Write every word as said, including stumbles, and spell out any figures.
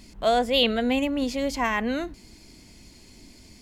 เปิดสิมันไม่ได้มีชื่อฉัน